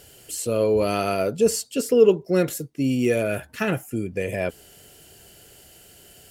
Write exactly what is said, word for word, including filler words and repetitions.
So uh, just just a little glimpse at the uh, kind of food they have.